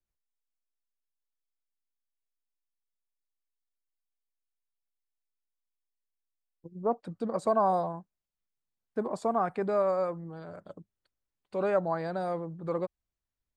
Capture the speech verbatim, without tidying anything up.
بالظبط، بتبقى صنعة، بتبقى صنعة كده م- بطريقة معينة بدرجات.